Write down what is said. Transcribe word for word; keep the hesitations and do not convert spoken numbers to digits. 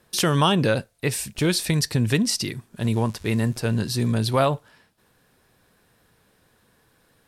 Just a reminder, if Josephine's convinced you and you want to be an intern at Zuma as well,